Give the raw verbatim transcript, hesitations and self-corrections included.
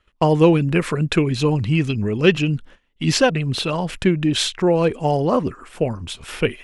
Although indifferent to his own heathen religion, he set himself to destroy all other forms of faith.